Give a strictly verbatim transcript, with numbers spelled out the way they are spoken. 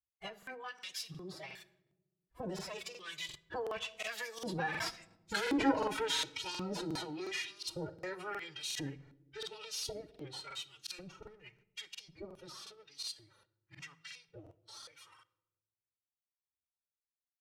Everyone makes it safe. For the safety-minded, who watch everyone's backs, Xanga offers plans and solutions for every industry, as well as safety assessments and training to keep your facilities safe and your people safer.